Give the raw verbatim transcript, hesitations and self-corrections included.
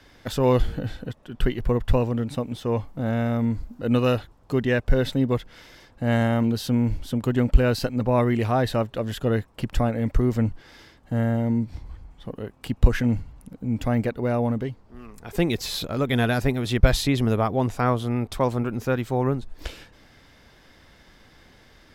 So a tweet you put up twelve hundred and something, so um, another good year personally, but um, there's some, some good young players setting the bar really high, so I've, I've just got to keep trying to improve and um, sort of keep pushing and try and get to where I want to be. Mm. I think it's, uh, looking at it, I think it was your best season with about one thousand one hundred thirty-four runs.